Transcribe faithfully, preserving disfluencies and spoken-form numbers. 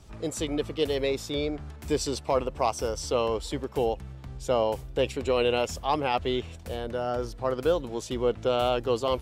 insignificant it may seem, this is part of the process, so super cool. So thanks for joining us. I'm happy, and uh, as part of the build, we'll see what uh, goes on.